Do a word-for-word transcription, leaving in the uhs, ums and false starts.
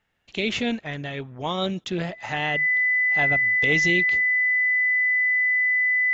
application and I want to add have a basic